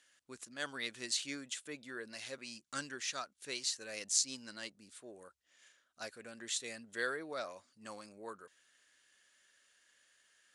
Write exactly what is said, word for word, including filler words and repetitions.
with the memory of his huge figure and the heavy, undershot face that I had seen the night before, I could understand very well knowing Wardrop.